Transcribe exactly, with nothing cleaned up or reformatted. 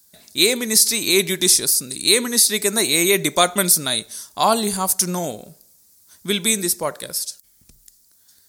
ఏ ministry ఏ duties చేస్తుంది, ఏ ministry కింద ఏ ఏ departments ఉన్నాయి, all you have to know will be in this podcast.